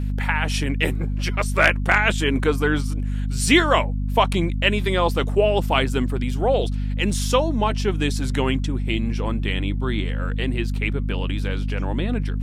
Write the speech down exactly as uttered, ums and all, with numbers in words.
passion and just that passion, because there's zero fucking anything else that qualifies them for these roles. And so much of this is going to hinge on Danny Briere and his capabilities as general manager.